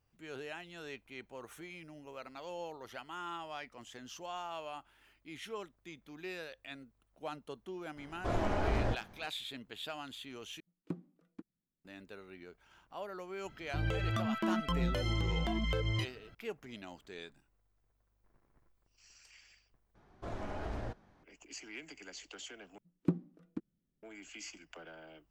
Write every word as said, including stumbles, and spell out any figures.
de año de que por fin un gobernador lo llamaba y consensuaba, y yo titulé en cuanto tuve a mi mano que las clases empezaban sí o sí de Entre Ríos. Ahora lo veo que Almer está bastante duro. Eh, ¿Qué opina usted? Es evidente que la situación es muy, muy difícil para,